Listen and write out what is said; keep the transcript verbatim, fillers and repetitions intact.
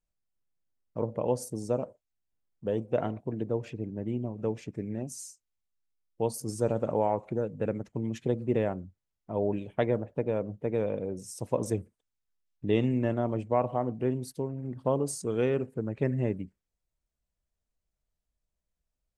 اروح بقى وسط الزرع، بعيد بقى عن كل دوشه المدينه ودوشه الناس، وسط الزرع بقى واقعد كده. ده لما تكون مشكله كبيره يعني، او الحاجه محتاجه محتاجه صفاء ذهن، لان انا مش بعرف اعمل برين ستورمنج خالص غير في مكان هادي.